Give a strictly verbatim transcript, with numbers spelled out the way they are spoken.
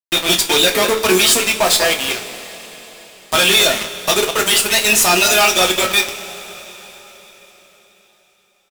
बोलिया क्योंकि परमेश्वर की भाषा हैगी। हालेलुया। अगर परमेश्वर ने इंसानों के नाल गल करनी